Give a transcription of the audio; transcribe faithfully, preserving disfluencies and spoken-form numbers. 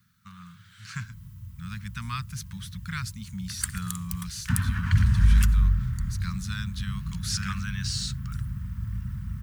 No tak vy tam máte spoustu krásných míst, vlastně, že jo, teď už je to Skanzen, že jo, kousek. Skanzen je super.